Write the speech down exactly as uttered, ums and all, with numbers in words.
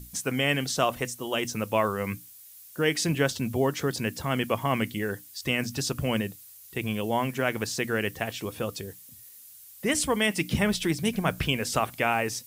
the man himself hits the lights in the barroom. Gregson, dressed in board shorts and a Tommy Bahama gear, stands disappointed, taking a long drag of a cigarette attached to a filter. This romantic chemistry is making my penis soft, guys.